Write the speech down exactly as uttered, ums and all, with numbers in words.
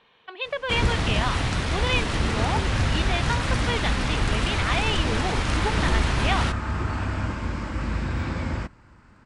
그럼 힌트풀이 해볼게요. 오늘의 주인공 이재성 촛불잔치 외민 아이이오 두 곡 나갔는데요.